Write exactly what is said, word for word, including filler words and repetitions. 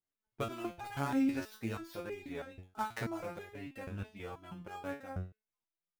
Byddwn nhw'n parhau i ddysgu ansoddeiriau ac ymarferau defnyddio mewn brawddegau.